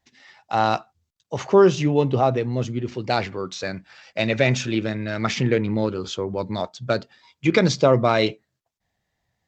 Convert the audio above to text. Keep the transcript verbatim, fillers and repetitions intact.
Uh, of course, you want to have the most beautiful dashboards and, and eventually even uh, machine learning models or whatnot. But you can start by